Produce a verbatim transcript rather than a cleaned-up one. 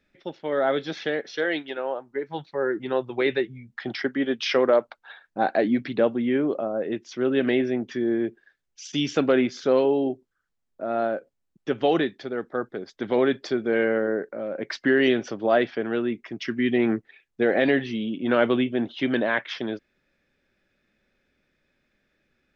grateful for, I was just share, sharing, you know, I'm grateful for, you know, the way that you contributed, showed up uh, at U P W. Uh, it's really amazing to see somebody so uh, devoted to their purpose, devoted to their uh, experience of life, and really contributing their energy. You know, I believe in human action is